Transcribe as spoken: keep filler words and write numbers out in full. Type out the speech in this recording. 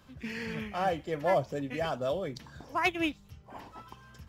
Ai, que bosta de piada, oi. Vai, Luiz.